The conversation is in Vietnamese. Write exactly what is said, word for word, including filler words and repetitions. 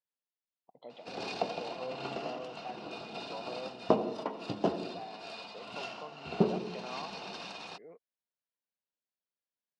Phải coi trọng hơn cho ta nhiều hơn là sẽ không có nhiều đất cho nó.